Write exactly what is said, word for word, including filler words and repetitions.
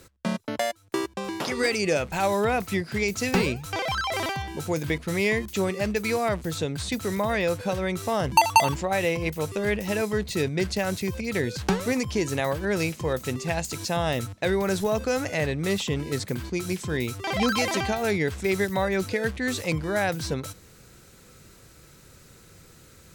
Get ready to power up your creativity. Before the big premiere, join M W R for some Super Mario coloring fun. On Friday, April third, head over to Midtown two Theaters. Bring the kids an hour early for a fantastic time. Everyone is welcome and admission is completely free. You'll get to color your favorite Mario characters and grab some